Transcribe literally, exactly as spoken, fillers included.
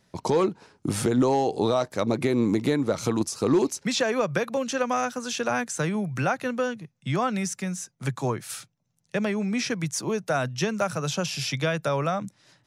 הכל, ולא רק המגן מגן והחלוץ חלוץ. מי שהיו הבקבון של המערך הזה של אייקס היו בלקנברג, יוהן ניסקנס וקרויף. הם היו מי שביצעו את האג'נדה החדשה ששיגעה את העולם,